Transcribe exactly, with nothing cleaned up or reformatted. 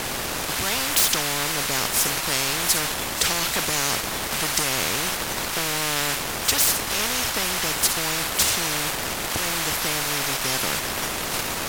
brainstorm about some things or talk about the day or just anything that's going to bring the family together.